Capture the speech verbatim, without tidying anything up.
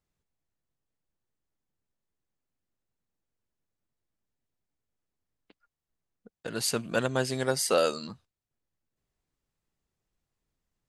Era sempre, era mais engraçado, mano.